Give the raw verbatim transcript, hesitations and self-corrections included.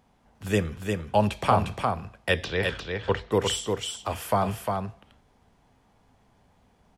Ddim, ddim, ond pan, ond pan, edrych, edrych, wrth gwrs, wrth gwrs, a fan, fan.